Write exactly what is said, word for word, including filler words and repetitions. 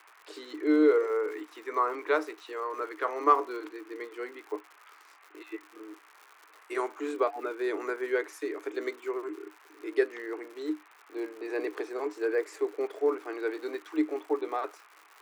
qui, eux, euh, qui étaient dans la même classe et qui en avaient clairement marre de, de, des mecs du rugby, quoi. Et, et en plus, bah, on avait, on avait eu accès, en fait, les mecs du les gars du rugby de, des années précédentes, ils avaient accès au contrôle, enfin, ils nous avaient donné tous les contrôles de maths.